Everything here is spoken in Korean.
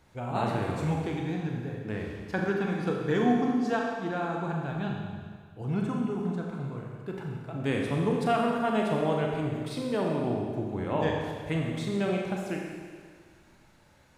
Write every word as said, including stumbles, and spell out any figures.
맞아요. 지목되기도 했는데 네. 자 그렇다면 여기서 매우 혼잡이라고 한다면 어느 정도로 혼잡한 걸 뜻합니까? 네, 전동차 한 칸의 정원을 백육십 명으로 보고요. 네. 백육십 명이 탔을